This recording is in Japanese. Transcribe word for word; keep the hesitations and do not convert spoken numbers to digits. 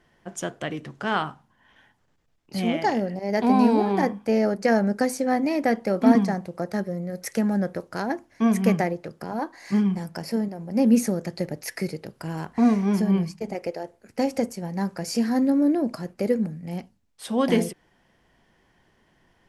なっちゃったりとか、そうだよね。ね。だっうて日本だっん、て、おじゃあ昔はね、だっておばあちゃんうん、とか多分お漬物とかうん、うん、つけたりとか、うん、なんかそういうのもね、味噌を例えば作るとか、うん、うん、そういうのをしうん。てたけど、私たちはなんか市販のものを買ってるもんね。大そうです。